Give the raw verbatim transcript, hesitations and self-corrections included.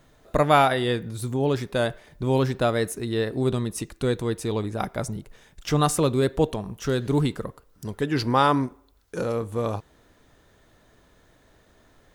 Prvá je dôležitá, dôležitá vec je uvedomiť si, kto je tvoj cieľový zákazník. Čo nasleduje potom? Čo je druhý krok? No keď už mám v